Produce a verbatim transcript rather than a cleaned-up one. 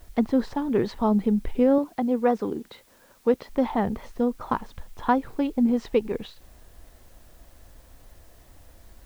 and so Saunders found him pale and irresolute, with the hand still clasped tightly in his fingers.